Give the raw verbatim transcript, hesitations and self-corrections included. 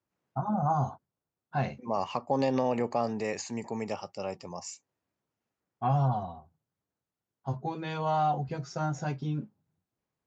ああ、はい。今、箱根の旅館で住み込みで働いてます。ああ、箱根はお客さん最近